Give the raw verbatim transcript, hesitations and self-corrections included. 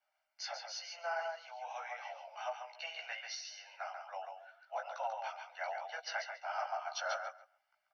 陳師奶要去紅磡基利士南路揾個朋友一齊打麻雀。